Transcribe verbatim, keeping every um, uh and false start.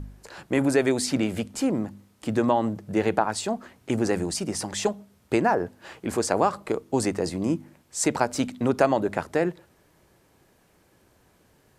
Mais vous avez aussi les victimes qui demandent des réparations et vous avez aussi des sanctions pénales. Il faut savoir qu'aux États-Unis, ces pratiques, notamment de cartel,